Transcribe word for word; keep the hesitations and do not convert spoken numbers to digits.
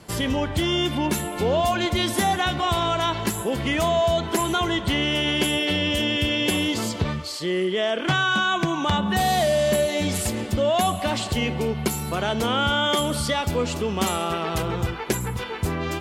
Esse motivo vou lhe dizer agora, o que outro não lhe diz. Se errar uma vez, dou castigo para não se acostumar.